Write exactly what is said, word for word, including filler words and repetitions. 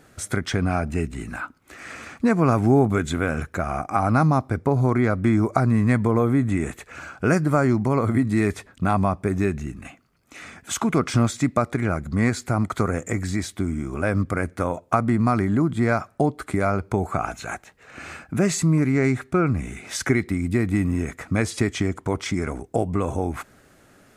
strčená dedina. Nebola vôbec veľká a na mape pohoria by ju ani nebolo vidieť. Ledva ju bolo vidieť na mape dediny. V skutočnosti patrila k miestam, ktoré existujú len preto, aby mali ľudia odkiaľ pochádzať. Vesmír je ich plný, skrytých dediniek, mestečiek pod šírou oblohou.